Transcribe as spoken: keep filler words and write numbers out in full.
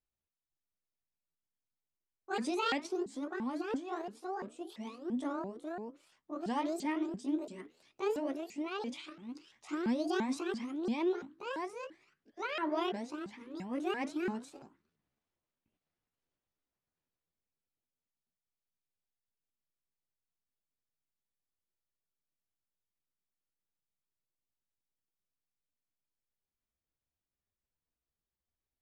我只在听习惯，我想只有一次我去泉州住，我不知道离家门近不近，但是我就去那里尝尝了一家沙茶面嘛，但是辣味的沙茶面，我觉得还挺好吃的。